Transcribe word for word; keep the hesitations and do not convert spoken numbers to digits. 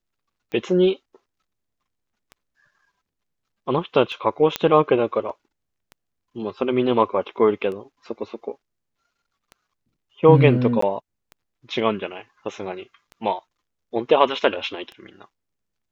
別に、あの人たち加工してるわけだから、まあそれ見ぬまくは聞こえるけど、そこそこ。表現とかは違うんじゃない？さすがに。まあ、音程外したりはしないけどみんな。